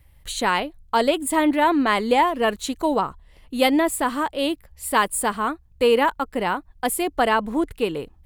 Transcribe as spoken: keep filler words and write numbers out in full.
क्षाय Alexandra Malyarchikova यांना सहा एक, सात सहा, तेरा अकरा असे पराभूत केले.